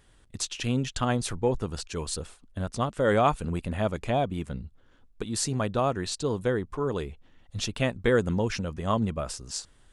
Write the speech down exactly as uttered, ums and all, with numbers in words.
It's changed times for both of us, Joseph, and it's not very often we can have a cab even. But you see, my daughter is still very poorly, and she can't bear the motion of the omnibuses.